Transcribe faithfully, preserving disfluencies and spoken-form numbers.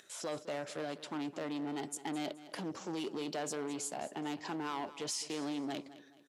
float there for like twenty, thirty minutes, and it completely does a reset. And I come out just feeling like